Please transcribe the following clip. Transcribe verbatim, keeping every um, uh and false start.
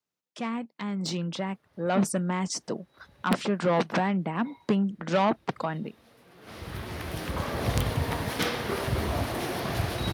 Cat and Jean Jack loves the match though. After Rob Van Dam pinned Rob Conway.